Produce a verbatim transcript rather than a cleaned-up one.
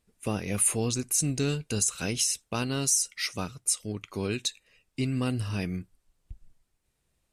War er Vorsitzender des Reichsbanners Schwarz-Rot-Gold in Mannheim.